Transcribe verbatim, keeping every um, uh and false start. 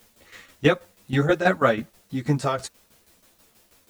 Yep, you heard that right. You can talk to